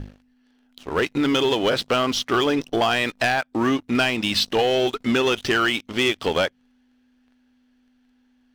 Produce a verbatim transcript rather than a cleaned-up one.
So right in the middle of westbound Sterling line at Route ninety, stalled military vehicle. That